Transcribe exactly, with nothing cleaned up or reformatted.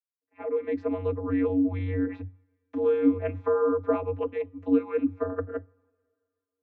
How do we make someone look real weird? Blue and fur, probably. Blue and fur.